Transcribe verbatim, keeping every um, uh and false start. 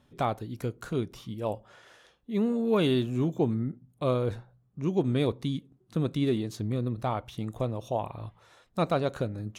大的一个课题哦。因为如果呃如果没有低这么低的延迟，没有那么大的频宽的话啊，那大家可能